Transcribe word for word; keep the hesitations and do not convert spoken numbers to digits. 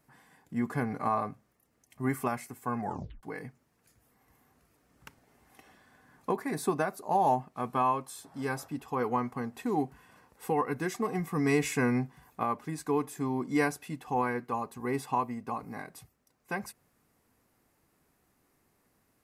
you can uh, reflash the firmware way. Okay, so that's all about E S P Toy one point two. For additional information, uh, please go to E S P toy dot race hobby dot net. Thanks.